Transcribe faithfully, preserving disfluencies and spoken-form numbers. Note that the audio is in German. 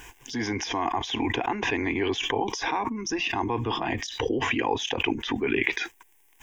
Sie sind zwar absolute Anfänger ihres Sports, haben sich aber bereits Profi-Ausstattung zugelegt.